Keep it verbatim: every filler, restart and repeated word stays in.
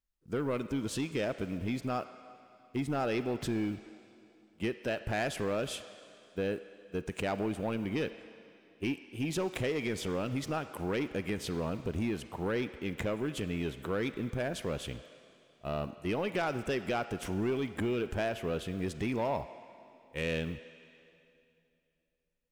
they're running through the C gap, and he's not he's not able to get that pass rush that that the Cowboys want him to get. He he's okay against the run. He's not great against the run, but he is great in coverage, and he is great in pass rushing. Um, the only guy that they've got that's really good at pass rushing is D-Law. And